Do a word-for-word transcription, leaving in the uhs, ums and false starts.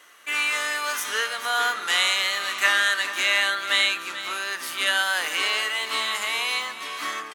Looking for a man, the kind of gal make you put your head in your hand.